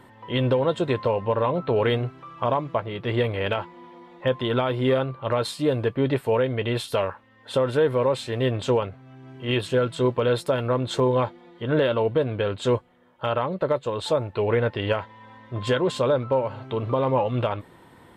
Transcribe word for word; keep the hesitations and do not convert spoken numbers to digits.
Indo na chu ti to borang turin aram pani te hiang hena heti la hian Russian Deputy Foreign Minister Sergei Verosinin chuan Israel chu Palestine ram chunga in le lo ben bel chu arang taka chol san turin atia Jerusalem po tun malama omdan